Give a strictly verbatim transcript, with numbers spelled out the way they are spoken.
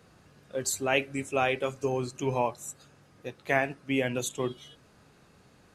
It's like the flight of those two hawks. It can't be understood.